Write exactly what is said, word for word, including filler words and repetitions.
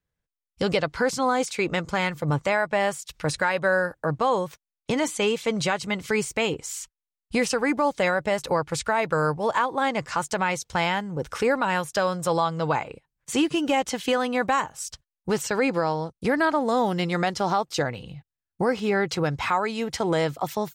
You'll get a personalized treatment plan from a therapist, prescriber, or both in a safe and judgment-free space. Your Cerebral therapist or prescriber will outline a customized plan with clear milestones along the way, so you can get to feeling your best. With Cerebral, you're not alone in your mental health journey. We're here to empower you to live a fulfilled